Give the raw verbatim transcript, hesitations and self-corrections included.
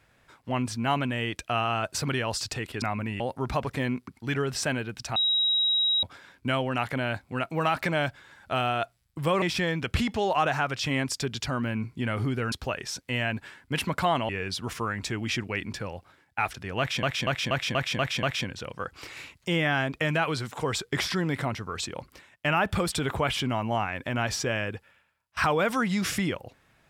wanted to nominate uh, somebody else to take his nominee. Republican leader of the Senate at the time. No, we're not gonna. We're not. We're not gonna uh, vote. The people ought to have a chance to determine, you know, who they're in place. And Mitch McConnell is referring to we should wait until after the election, election, election, election, election, election, election is over, and and that was of course extremely controversial. And I posted a question online, and I said, however you feel